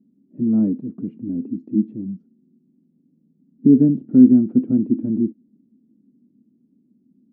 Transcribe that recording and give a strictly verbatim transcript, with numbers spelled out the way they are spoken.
in light of Krishnamurti's teachings. The events program for twenty twenty